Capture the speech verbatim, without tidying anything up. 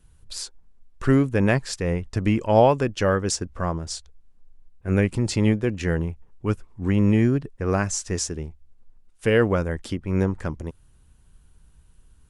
proved the next day to be all that Jarvis had promised, and they continued their journey with renewed elasticity, fair weather keeping them company.